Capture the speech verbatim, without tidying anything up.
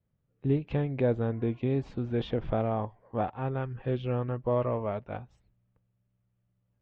لیکن گزندگی سوزش فراق و الم هجران بار آورده است.